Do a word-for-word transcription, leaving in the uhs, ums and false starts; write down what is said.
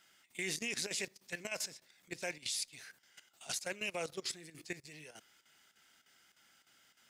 Из них, значит, тринадцать металлических, остальные воздушные винты деревянные.